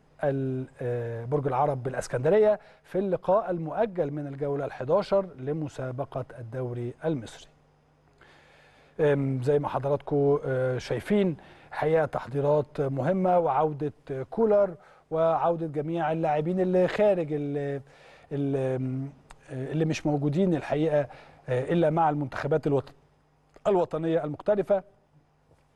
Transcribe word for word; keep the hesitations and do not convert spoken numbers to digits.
برج العرب بالاسكندريه في اللقاء المؤجل من الجوله الحادية عشرة لمسابقه الدوري المصري. زي ما حضراتكم شايفين حقيقه تحضيرات مهمه، وعوده كولر وعوده جميع اللاعبين اللي خارج اللي, اللي مش موجودين الحقيقه الا مع المنتخبات الوطنيه المختلفه.